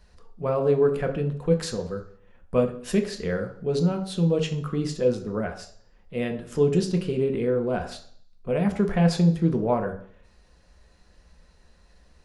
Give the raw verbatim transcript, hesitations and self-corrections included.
while they were kept in quicksilver, but fixed air was not so much increased as the rest, and phlogisticated air less. But after passing through the water,